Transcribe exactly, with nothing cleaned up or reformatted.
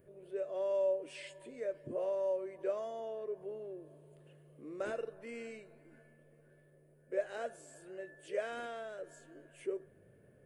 روز آشتی پایدار بود، مردی به عزم جزم چو